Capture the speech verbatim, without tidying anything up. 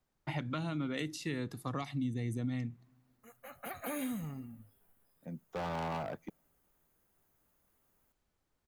بحبها ما بقتش تفرحني زي زمان. انت اكيد